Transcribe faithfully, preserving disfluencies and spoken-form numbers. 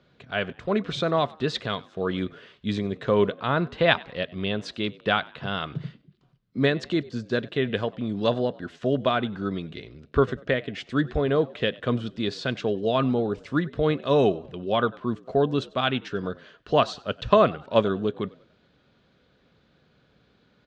I have a twenty percent off discount for you using the code ONTAP at manscaped dot com. Manscaped is dedicated to helping you level up your full-body grooming game. The Perfect Package three point oh kit comes with the Essential Lawnmower three point oh, the waterproof cordless body trimmer, plus a ton of other liquid